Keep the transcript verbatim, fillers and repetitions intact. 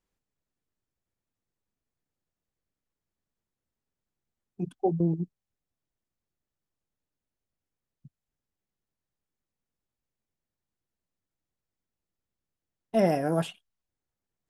Muito comum. É, eu acho.